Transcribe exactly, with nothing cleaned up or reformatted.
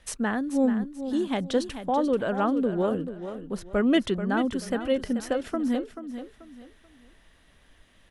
This man whom he had just followed around the world was permitted now to separate himself from him?